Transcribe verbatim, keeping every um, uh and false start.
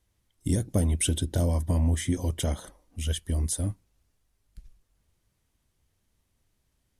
Jak pani przeczytała w mamusi oczach, że śpiąca?